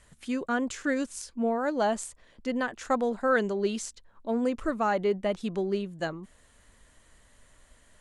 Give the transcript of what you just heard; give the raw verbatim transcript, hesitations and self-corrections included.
few untruths, more or less, did not trouble her in the least, only provided that he believed them.